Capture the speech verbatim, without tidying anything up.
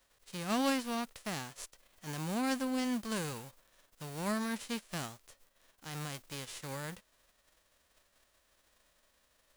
She always walked fast, and the more the wind blew, the warmer she felt, I might be assured.